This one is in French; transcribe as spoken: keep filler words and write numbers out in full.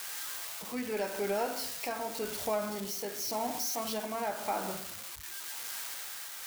Rue de la Pelote, quarante-trois mille sept cents Saint-Germain-la-Prade.